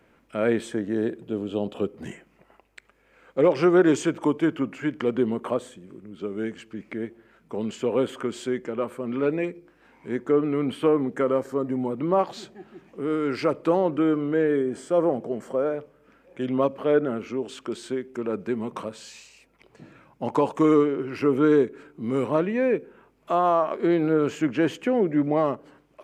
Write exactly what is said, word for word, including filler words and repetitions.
à essayer de vous entretenir. Alors, je vais laisser de côté tout de suite la démocratie. Vous nous avez expliqué qu'on ne saurait ce que c'est qu'à la fin de l'année. Et comme nous ne sommes qu'à la fin du mois de mars, euh, j'attends de mes savants confrères qu'ils m'apprennent un jour ce que c'est que la démocratie. Encore que je vais me rallier à une suggestion, ou du moins